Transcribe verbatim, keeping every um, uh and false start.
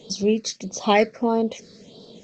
has reached its high point